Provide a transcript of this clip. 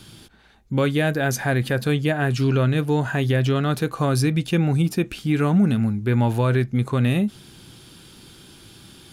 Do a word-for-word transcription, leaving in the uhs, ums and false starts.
باید از حرکت‌های عجولانه و هیجانات کاذبی که محیط پیرامونمون به ما وارد میکنه